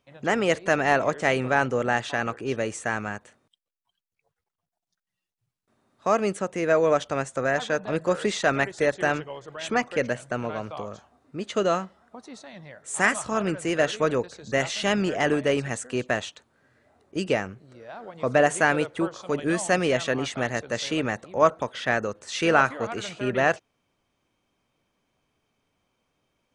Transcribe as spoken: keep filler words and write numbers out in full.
Nem értem el atyáim vándorlásának évei számát. harminchat éve olvastam ezt a verset, amikor frissen megtértem, és megkérdeztem magamtól. Micsoda? száz harminc éves vagyok, de semmi elődeimhez képest. Igen, ha beleszámítjuk, hogy ő személyesen ismerhette Sémet, Arpaksádot, Sélákot és Hébert,